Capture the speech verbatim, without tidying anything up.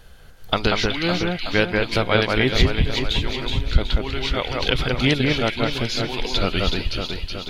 An der Schule werden mittlerweile Mädchen und Jungen katholischer und evangelischer Konfession unterrichtet.